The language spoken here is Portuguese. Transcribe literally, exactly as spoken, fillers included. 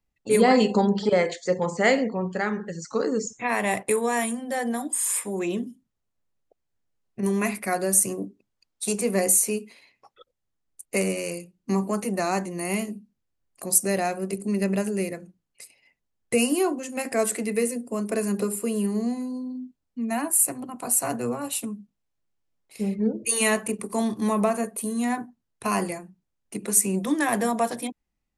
E Eu, aí, ai- como que é? Tipo, você consegue encontrar essas coisas? cara, eu ainda não fui num mercado assim que tivesse é, uma quantidade, né, considerável de comida brasileira. Tem alguns mercados que de vez em quando, por exemplo, eu fui em um na semana passada, eu acho. Uhum. Tinha tipo com uma batatinha palha. Tipo assim, do nada uma batatinha.